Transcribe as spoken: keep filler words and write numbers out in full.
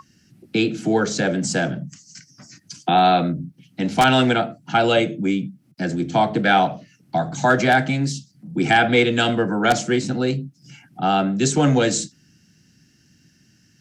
eight four seven seven. Um, and finally, I'm going to highlight, we, as we talked about, our carjackings. We have made a number of arrests recently. Um, this one was